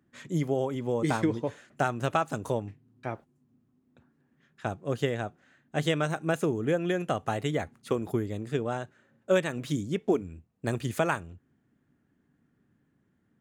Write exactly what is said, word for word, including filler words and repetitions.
อีโวอีโวตามตามสภาพสังคมครับครับโอเคครับโอเคมามาสู่เรื่องเรื่องต่อไปที่อยากชวนคุยกันก็คือว่าเออหนังผีญี่ปุ่นหนังผีฝรั่ง